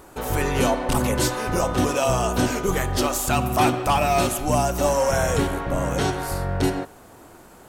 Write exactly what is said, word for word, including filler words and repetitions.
Fill your pockets up with earth. You get yourself five dollars worth away, boys.